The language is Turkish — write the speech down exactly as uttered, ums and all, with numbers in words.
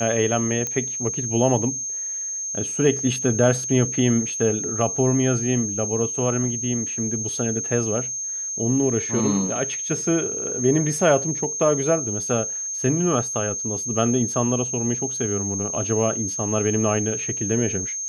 e, eğlenmeye pek vakit bulamadım. Yani sürekli işte ders mi yapayım, işte rapor mu yazayım, laboratuvara mı gideyim? Şimdi bu sene de tez var. Onunla uğraşıyorum. Ya Hmm. açıkçası e, benim lise hayatım çok daha güzeldi. Mesela senin üniversite hayatın nasıldı? Ben de insanlara sormayı çok seviyorum bunu. Acaba insanlar benimle aynı şekilde mi yaşamış?